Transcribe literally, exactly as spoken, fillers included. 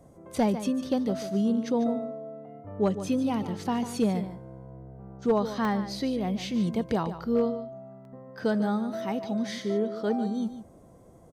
在今天的福音中，我惊讶地发现，若翰虽然是你的表哥，可能还同时和你一